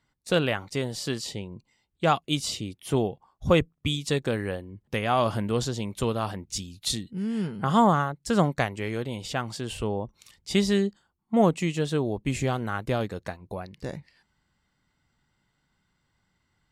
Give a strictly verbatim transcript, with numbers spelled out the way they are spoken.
这两件事情要一起做，会逼这个人得要很多事情做到很极致。嗯，然后啊，这种感觉有点像是说，其实默剧就是我必须要拿掉一个感官。对。